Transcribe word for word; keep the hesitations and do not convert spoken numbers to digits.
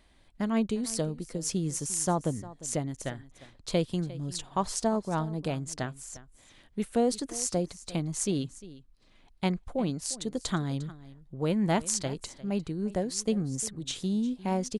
And I do so because he is a Southern senator, taking the most hostile ground against us, refers to the state of Tennessee, and points to the time when that state may do those things which he has declared